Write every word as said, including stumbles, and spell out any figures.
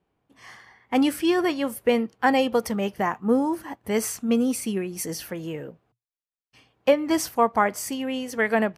and you feel that you've been unable to make that move, this mini-series is for you. In this four-part series, we're going to